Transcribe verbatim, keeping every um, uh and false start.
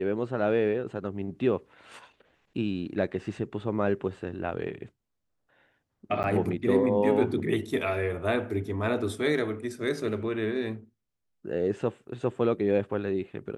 llevemos a la Bebe, o sea, nos mintió. Y la que sí se puso mal, pues es la Bebe. Ay, ¿por qué le mintió? Pero Vomitó. tú crees que, ah, de verdad, pero qué mala tu suegra, ¿por qué hizo eso, la pobre bebé? Eso, eso fue lo que yo después le dije, pero